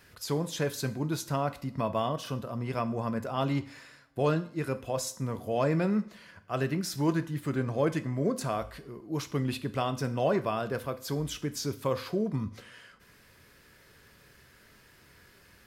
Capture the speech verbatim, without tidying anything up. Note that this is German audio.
Fraktionschefs im Bundestag, Dietmar Bartsch und Amira Mohamed Ali, wollen ihre Posten räumen. Allerdings wurde die für den heutigen Montag ursprünglich geplante Neuwahl der Fraktionsspitze verschoben.